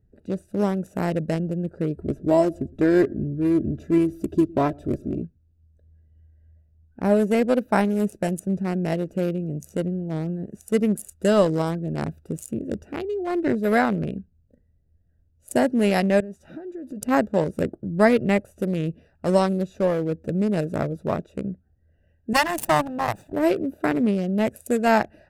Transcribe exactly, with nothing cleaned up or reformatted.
Just alongside a bend in the creek with walls of dirt and root and trees to keep watch with me. I was able to finally spend some time meditating and sitting long, sitting still long enough to see the tiny wonders around me. Suddenly, I noticed hundreds of tadpoles, like right next to me along the shore with the minnows I was watching. Then I saw the moth right in front of me, and next to that,